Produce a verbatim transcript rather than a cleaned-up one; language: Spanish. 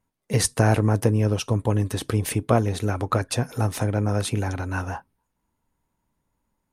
Esta arma tenía dos componentes principales, la bocacha lanzagranadas y la granada.